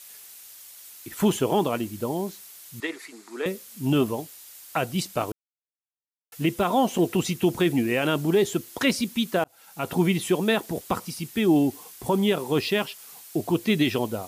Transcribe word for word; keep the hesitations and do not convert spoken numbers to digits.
Il faut se rendre à l'évidence, Delphine Boulet, neuf ans, a disparu. Les parents sont aussitôt prévenus et Alain Boulet se précipite à, à Trouville-sur-Mer pour participer aux premières recherches aux côtés des gendarmes.